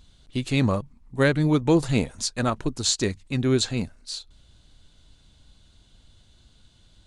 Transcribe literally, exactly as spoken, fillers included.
He came up, grabbed me with both hands, and I put the stick into his hands.